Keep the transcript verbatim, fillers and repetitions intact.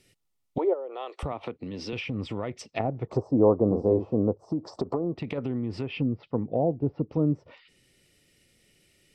We are a nonprofit musicians' rights advocacy organization that seeks to bring together musicians from all disciplines